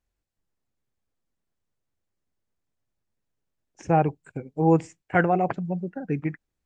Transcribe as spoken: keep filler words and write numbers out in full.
शाहरुख, वो थर्ड वाला ऑप्शन कौन सा था, रिपीट?